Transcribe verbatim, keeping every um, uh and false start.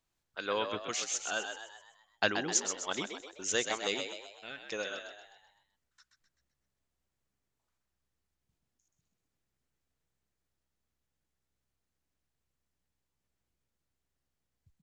اللي هو بيخش يسأل: الو السلام عليكم، ازيك عامله ايه؟ ها كده.